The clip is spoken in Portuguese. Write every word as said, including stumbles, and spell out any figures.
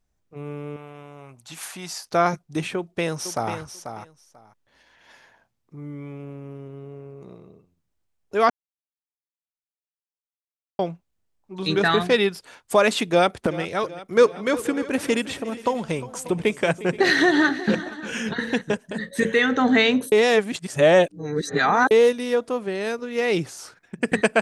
Hum, difícil, tá? Deixa eu pensar. Hum, eu acho bom. Um dos meus Então, preferidos. Forrest Gump também. É o- meu, meu filme preferido chama Tom Hanks. Tô brincando. se tem o Tom Hanks, É, visto. É, vamos ver, ó, ele eu tô vendo e é isso.